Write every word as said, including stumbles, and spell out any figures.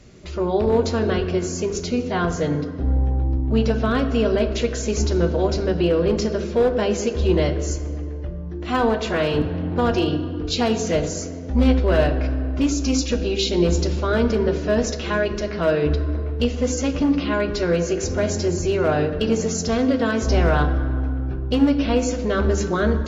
For all automakers since two thousand. We divide the electric system of automobile into the four basic units: powertrain, body, chassis, network. This distribution is defined in the first character code. If the second character is expressed as zero, it is a standardized error. In the case of numbers one,